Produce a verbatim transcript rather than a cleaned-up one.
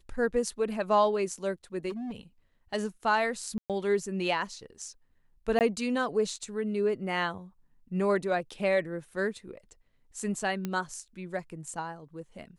Purpose would have always lurked within me, as a fire smolders in the ashes. But I do not wish to renew it now, nor do I care to refer to it, since I must be reconciled with him.